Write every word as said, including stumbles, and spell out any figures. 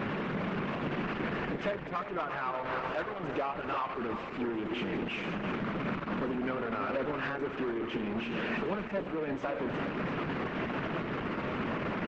Ted talked about how everyone's got an operative theory of change. Whether you know it or not, everyone has a theory of change. And one of Ted's really insightful